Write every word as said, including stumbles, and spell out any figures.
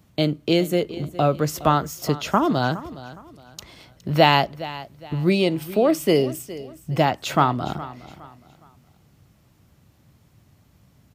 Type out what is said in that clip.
And is it a response to trauma that reinforces that trauma?